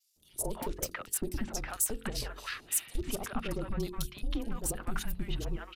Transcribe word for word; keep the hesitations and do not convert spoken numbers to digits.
Willkommen zum Podcast von Janusz. Diese Abschlussfolge über die Kinder- und Erwachsenenbücher von Janusz